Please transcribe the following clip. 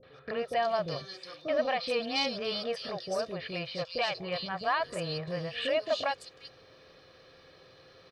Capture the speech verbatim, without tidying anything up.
Скрытая ладонь. Из обращения «деньги с рукой» пришли еще пять лет назад, и завершится процесс.